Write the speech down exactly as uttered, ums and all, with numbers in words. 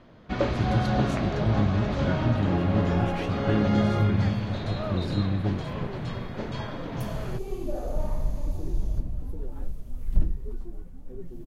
Cette espèce est endémique du bout du monde de l'archipel de Solomon à Papouasie Nouvelle-Guinée.